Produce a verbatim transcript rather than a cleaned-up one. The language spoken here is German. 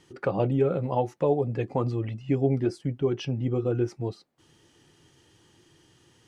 Guardia im Aufbau und der Konsolidierung des süddeutschen Liberalismus.